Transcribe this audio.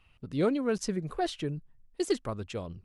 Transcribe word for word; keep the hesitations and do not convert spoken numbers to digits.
But the only relative in question is his brother John.